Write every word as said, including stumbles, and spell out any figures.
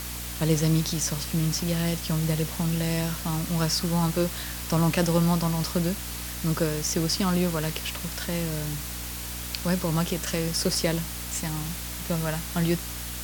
Enfin, les amis qui sortent fumer une cigarette, qui ont envie d'aller prendre l'air. Enfin, on reste souvent un peu dans l'encadrement, dans l'entre-deux. Donc euh, c'est aussi un lieu voilà, que je trouve très... Euh, ouais, pour moi, qui est très social. C'est un, voilà, un lieu